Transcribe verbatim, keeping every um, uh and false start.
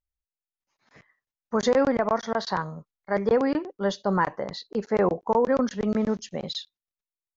Poseu-hi llavors la sang, ratlleu-hi les tomates i feu coure uns vint minuts més.